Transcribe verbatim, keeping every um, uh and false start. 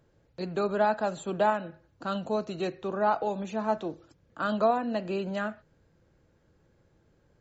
Iddoo biraa kan Sudaan kan kooti jetturraa oomisha hatu aangawaan nageenyaa